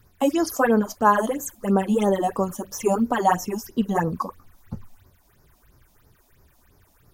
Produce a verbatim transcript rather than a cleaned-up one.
Ellos fueron los padres de María de la Concepción Palacios y Blanco.